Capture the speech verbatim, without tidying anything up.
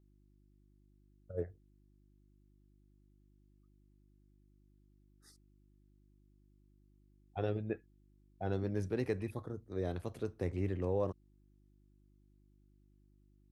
أيوه. انا من... انا بالنسبه لي كانت دي فقره، يعني فتره تغيير اللي هو